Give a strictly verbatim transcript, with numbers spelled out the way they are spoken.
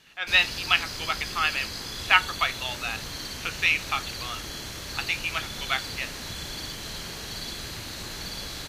And then he might have to go back in time and sacrifice all that to save Tachibana. I think he might have to go back again.